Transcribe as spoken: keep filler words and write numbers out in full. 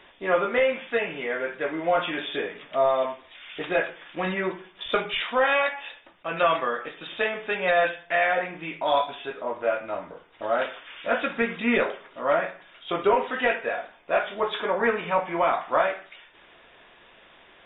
you know, the main thing here that, that we want you to see um, is that when you subtract a number, it's the same thing as adding the opposite of that number, all right? That's a big deal, all right? So don't forget that. That's what's going to really help you out, right?